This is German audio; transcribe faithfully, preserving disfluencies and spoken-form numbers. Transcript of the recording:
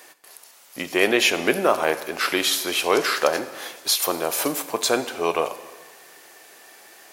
Die dänische Minderheit in Schleswig-Holstein ist von der fünf Prozent Hürde